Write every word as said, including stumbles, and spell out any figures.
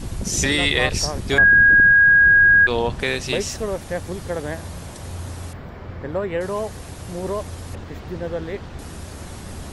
Sí, es... Yo... ¿Vos qué decís? ಬೈಕ್ಗಳು ಅಷ್ಟೇ full ಕಡಿಮೆ ಎಲ್ಲೋ ಎರಡು ಮೂರು ಇಷ್ಟು ದಿನದಲ್ಲಿ